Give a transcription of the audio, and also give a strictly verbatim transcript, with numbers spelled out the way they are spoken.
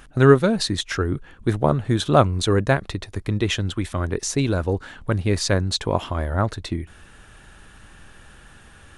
And the reverse is true with one whose lungs are adapted to the conditions we find at sea level when he ascends to a higher altitude.